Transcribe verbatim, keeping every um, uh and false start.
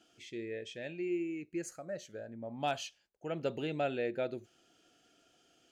ש... שאין לי פי אס חמש ואני ממש, כולם מדברים על God of